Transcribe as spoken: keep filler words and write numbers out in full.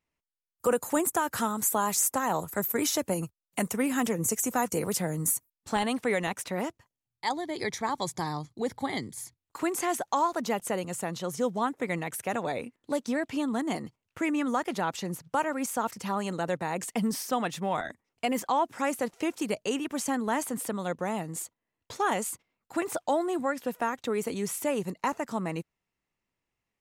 Go to quince.com slash style for free shipping and three sixty-five day returns. Planning for your next trip? Elevate your travel style with Quince. Quince has all the jet-setting essentials you'll want for your next getaway, like European linen, premium luggage options, buttery soft Italian leather bags, and so much more. And is all priced at fifty to eighty percent less than similar brands. Plus, Quince only works with factories that use safe and ethical manufacturing.